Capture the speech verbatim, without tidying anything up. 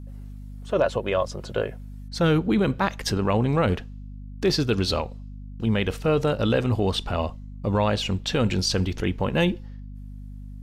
So that's what we asked them to do. So we went back to the rolling road. This is the result. We made a further eleven horsepower, a rise from two hundred seventy-three point eight